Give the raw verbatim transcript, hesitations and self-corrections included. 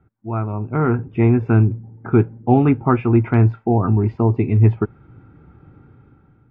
While on Earth, Jameson could only partially transform, resulting in his